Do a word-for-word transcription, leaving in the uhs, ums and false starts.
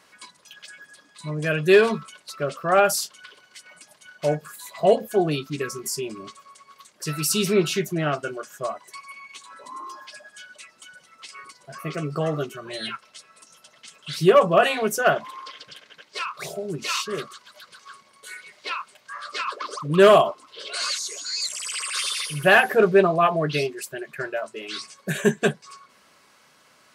All we gotta do is go across. Hope, hopefully he doesn't see me. Because if he sees me and shoots me off, then we're fucked. I think I'm golden from here. Yo, buddy, what's up? Holy shit. No. That could have been a lot more dangerous than it turned out being.